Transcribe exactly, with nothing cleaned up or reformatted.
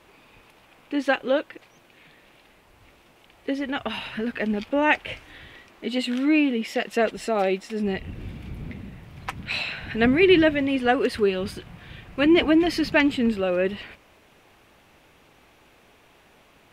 Does that look? Does it not? Oh, look, and the black, it just really sets out the sides, doesn't it? And I'm really loving these Lotus wheels. When the, when the suspension's lowered,